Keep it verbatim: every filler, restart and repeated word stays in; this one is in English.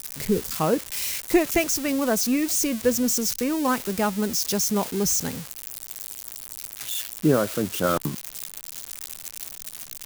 Kirk Hope. Kirk, thanks for being with us. You've said businesses feel like the government's just not listening. Yeah, I think um,